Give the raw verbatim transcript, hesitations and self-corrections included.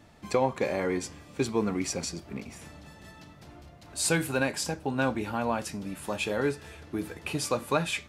darker areas visible in the recesses beneath. So for the next step, we'll now be highlighting the flesh areas with Kislev Flesh